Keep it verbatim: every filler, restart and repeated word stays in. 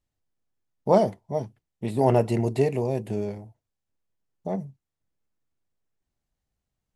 Ouais, ouais. Et on a des modèles, ouais, de... ouais.